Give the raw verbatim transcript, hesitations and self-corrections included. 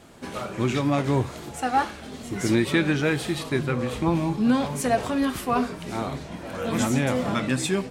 Bonjour Margot. Ça va? Vous connaissiez déjà ici cet établissement, non? Non, c'est la première fois. Ah, la dernière? Bah, bien sûr.